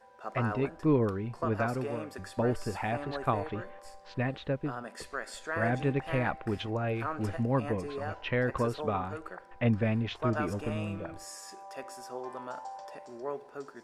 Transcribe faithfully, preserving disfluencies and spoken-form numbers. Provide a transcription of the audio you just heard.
and Dick Goury, without a word, bolted half his coffee, snatched up his book, grabbed at a cap which lay with more books on a chair close by, and vanished through the open window. Texas Hold'em, World Poker